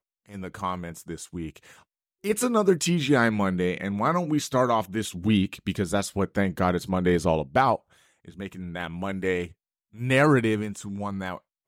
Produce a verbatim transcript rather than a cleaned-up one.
in the comments this week. It's another T G I Monday, and why don't we start off this week, because that's what Thank God It's Monday is all about, is making that Monday narrative into one that